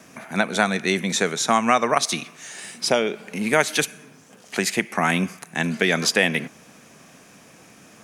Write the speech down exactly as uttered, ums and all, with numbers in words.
and that was only the evening service, so I'm rather rusty. So you guys just please keep praying and be understanding.